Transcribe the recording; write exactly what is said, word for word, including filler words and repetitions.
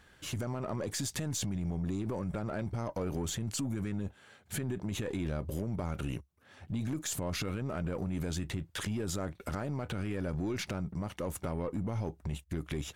Wenn man am Existenzminimum lebe und dann ein paar Euros hinzugewinne, findet Michaela Brum-Badri. Die Glücksforscherin an der Universität Trier sagt, rein materieller Wohlstand macht auf Dauer überhaupt nicht glücklich.